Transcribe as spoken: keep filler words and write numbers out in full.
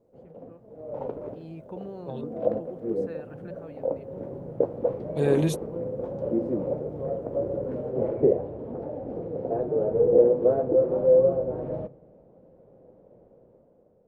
ejemplo, y cómo tu gusto se refleja hoy en día. Eh, listo.